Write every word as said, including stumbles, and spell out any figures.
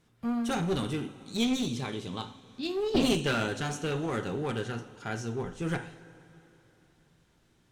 嗯，这样不懂就音译一下就行了。音译 need just word word just has word 就是